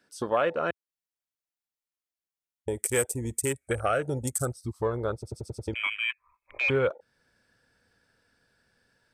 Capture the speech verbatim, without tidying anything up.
zu weit ein. Kreativität behalten und die kannst du voll und ganz für